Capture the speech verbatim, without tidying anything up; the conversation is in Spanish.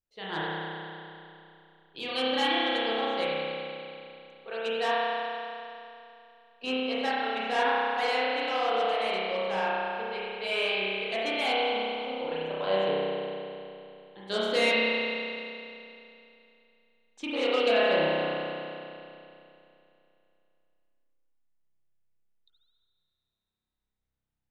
Y un extraño no te conoce, pero quizás, exacto, quizás haya sido lo genérico, o sea, que te, te, que casi te cubre, se puede decir. Entonces, chico, yo creo que la segunda.